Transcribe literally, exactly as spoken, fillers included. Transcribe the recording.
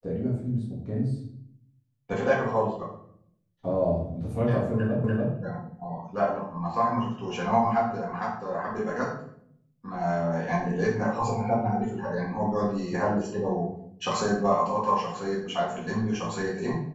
تقريبا فيلم اسمه الكنز. ده في الاخر خالص بقى. اه، انت اتفرجت على جامد الفيلم ده جامد قبل جامد كده؟ فعلا. اه لا لا، انا صراحه ما شفتوش يعني. هو ما حد ما حد حب يبقى جد. ما يعني لقيتنا خلاص احنا خدنا عليه في الحلقه، يعني هو بيقعد يهلس كده، وشخصيه بقى قطاطه، وشخصيه مش عارف الليمبي، وشخصيه ايه.